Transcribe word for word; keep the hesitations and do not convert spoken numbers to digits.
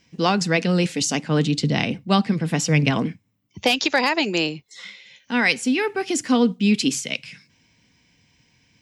blogs regularly for Psychology Today. Welcome, Professor Engelen. Thank you for having me. All right, so your book is called Beauty Sick.